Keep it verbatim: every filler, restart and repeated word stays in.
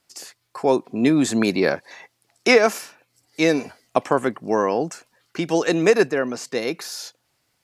quote, news media. If, in a perfect world, people admitted their mistakes